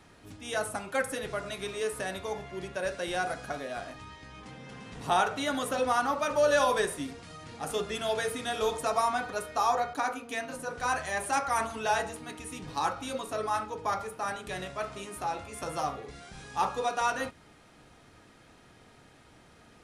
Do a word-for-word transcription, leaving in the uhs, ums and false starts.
या संकट से निपटने के लिए सैनिकों को पूरी तरह तैयार रखा गया है। भारतीय मुसलमानों पर बोले ओवैसी। असदुद्दीन ओवैसी ने लोकसभा में प्रस्ताव रखा कि केंद्र सरकार ऐसा कानून लाए जिसमें किसी भारतीय मुसलमान को पाकिस्तानी कहने पर तीन साल की सजा हो। आपको बता दें